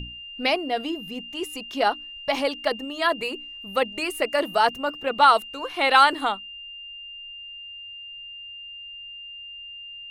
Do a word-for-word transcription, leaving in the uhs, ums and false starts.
ਮੈਂ ਨਵੀਂ ਵਿੱਤੀ ਸਿੱਖਿਆ ਪਹਿਲਕਦਮੀਆਂ ਦੇ ਵੱਡੇ ਸਕਰਵਾਤਮਕ ਪ੍ਰਭਾਵ ਤੋਂ ਹੈਰਾਨ ਹਾਂ।